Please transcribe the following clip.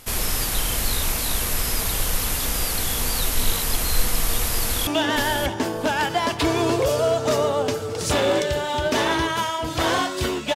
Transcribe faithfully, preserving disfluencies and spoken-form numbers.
Padaku, oh, oh, selamat juga.